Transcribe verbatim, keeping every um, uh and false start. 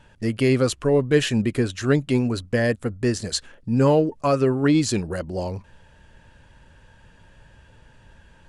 They gave us prohibition because drinking was bad for business. No other reason, Reblong.